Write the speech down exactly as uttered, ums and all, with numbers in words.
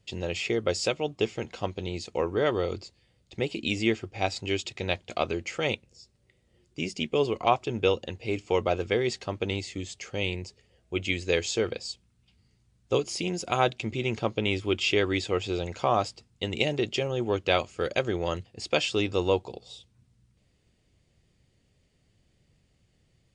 that is shared by several different companies or railroads to make it easier for passengers to connect to other trains. These depots were often built and paid for by the various companies whose trains would use their service. Though it seems odd competing companies would share resources and cost, in the end it generally worked out for everyone, especially the locals.